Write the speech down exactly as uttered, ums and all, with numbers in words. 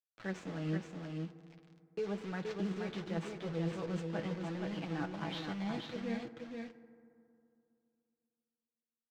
personally, personally, it was much easier to just believe what was put in front of me and not question it.